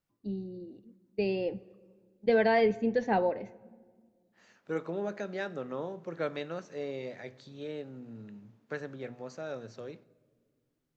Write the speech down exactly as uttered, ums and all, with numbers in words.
y de, de verdad de distintos sabores. Pero cómo va cambiando, ¿no? Porque al menos eh, aquí en, pues en Villahermosa, de donde soy,